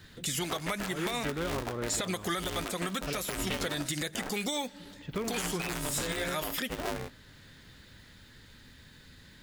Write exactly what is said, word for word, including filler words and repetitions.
Kizunga mani ba sabna kulanda bantang na betta suka na dinga ki Congo ko sunu Afrique